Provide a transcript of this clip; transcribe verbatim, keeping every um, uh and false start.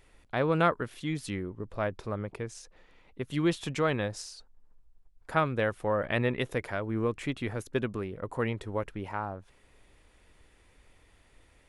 "I will not refuse you," replied Telemachus, "if you wish to join us. Come, therefore, and in Ithaca we will treat you hospitably according to what we have."